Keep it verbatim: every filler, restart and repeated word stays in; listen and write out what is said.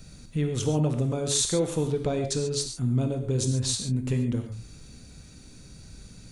He was one of the most skillful debaters and men of business in the kingdom.